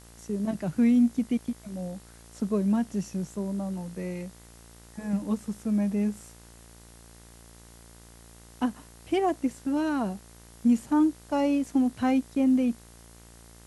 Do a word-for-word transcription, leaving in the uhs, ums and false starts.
し、なんか雰囲気的にもすごいマッチしそうなので、うん、おすすめです。あ、ピラティスはに、さんかいその体験で行っ